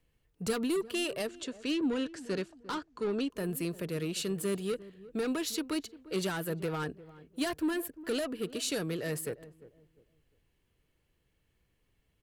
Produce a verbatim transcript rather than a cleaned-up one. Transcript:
W کے F چھُ فی مُلک صرف اکھ قومی تنظیٖم فیڈریشن ذٔریعہٕ ممبرشپٕچ اجازت دِوان یتھ منٛز کلب ہٮ۪کہِ شٲمِل ٲسِتھ۔